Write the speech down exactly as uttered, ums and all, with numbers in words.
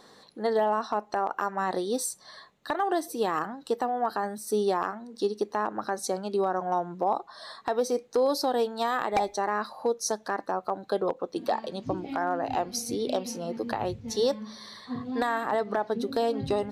Ini adalah Hotel Amaris. Karena udah siang, kita mau makan siang, jadi kita makan siangnya di Warung Lombok. Habis itu sorenya ada acara H U T Sekar Telkom ke dua puluh tiga. Ini pembukaan oleh M C, M C-nya itu Kak Ecit. Nah, ada beberapa juga yang join